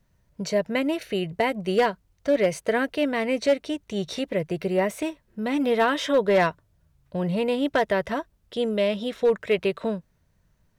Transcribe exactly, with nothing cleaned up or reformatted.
जब मैंने फीडबैक दिया तो रेस्तरां के मैनेजर की तीखी प्रतिक्रिया से मैं निराश हो गया। उन्हें नहीं पता था कि मैं ही फूड क्रिटिक हूँ।